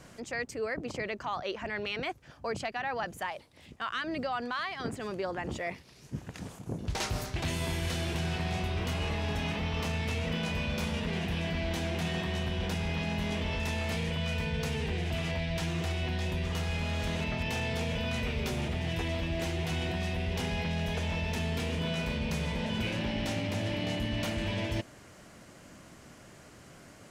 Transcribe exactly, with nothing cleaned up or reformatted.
adventure tour, be sure to call eight hundred Mammoth or check out our website. Now I'm gonna go on my own snowmobile adventure.